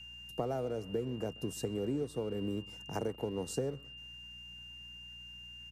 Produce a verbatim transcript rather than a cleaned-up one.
palabras, venga tu señorío sobre mí, a reconocer